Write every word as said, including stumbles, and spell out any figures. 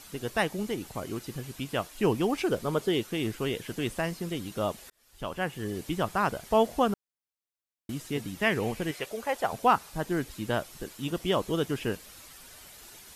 这个代工这一块，尤其它是比较具有优势的。那么这也可以说也是对三星的一个挑战是比较大的。包括呢一些李在镕他这些公开讲话，他就是提的一个比较多的就是